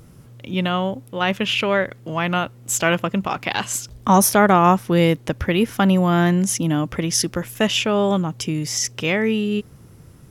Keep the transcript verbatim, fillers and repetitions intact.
you know, life is short. Why not start a fucking podcast? I'll start off with the pretty funny ones, you know, pretty superficial, not too scary.